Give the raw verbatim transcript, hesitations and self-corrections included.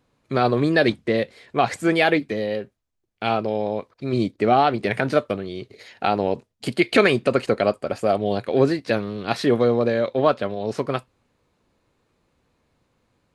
まあ、あの、みんなで行って、まあ、普通に歩いて、あの、見に行ってわーみたいな感じだったのに、あの、結局去年行った時とかだったらさ、もうなんかおじいちゃん足よぼよぼで、おばあちゃんも遅くなっ